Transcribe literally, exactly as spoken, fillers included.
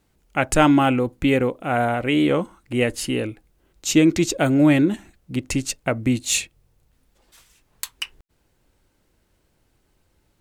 ata malo piero ariyo gi achiel chieng' tich ang'wen gi tich abich.